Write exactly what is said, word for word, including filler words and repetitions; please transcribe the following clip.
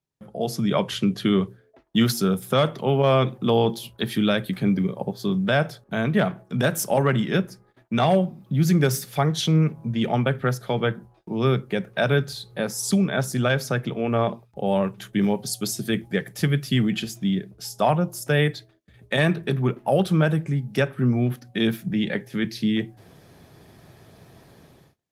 also the option to use the third overload. If you like, you can do also that. And yeah, that's already it. Now, using this function, the onBackPress callback will get added as soon as the lifecycle owner, or to be more specific, the activity reaches the started state, and it will automatically get removed if the activity